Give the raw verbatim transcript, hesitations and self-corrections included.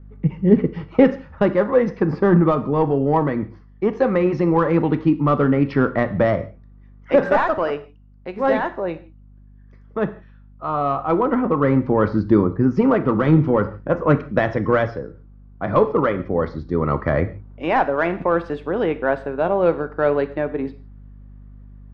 It's like everybody's concerned about global warming. It's amazing we're able to keep Mother Nature at bay. Exactly. Exactly. Like, like uh, I wonder how the rainforest is doing, because it seemed like the rainforest, that's like, that's aggressive. I hope the rainforest is doing okay. Yeah, the rainforest is really aggressive. That'll overgrow like nobody's